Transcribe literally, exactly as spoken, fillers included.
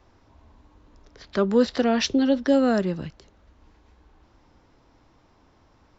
с тобой страшно разговаривать